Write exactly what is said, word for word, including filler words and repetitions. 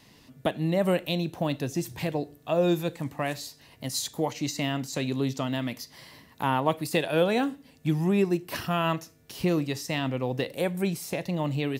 but never at any point does this pedal over compress and squash your sound so you lose dynamics. Uh, like we said earlier, you really can't kill your sound at all. Every setting on here is